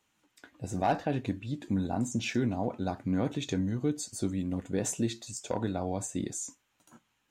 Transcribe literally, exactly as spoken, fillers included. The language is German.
Das waldreiche Gebiet um Lanzen-Schönau lag nördlich der Müritz sowie nordwestlich des Torgelauer Sees.